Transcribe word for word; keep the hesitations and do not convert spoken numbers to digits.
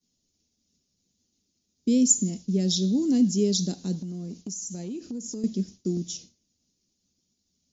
Песня «Я живу, надежда одной» из своих высоких туч.